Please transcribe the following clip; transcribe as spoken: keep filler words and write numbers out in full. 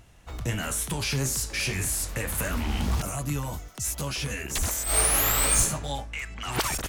е на сто шест и шест еф ем. Радио сто шест. Само една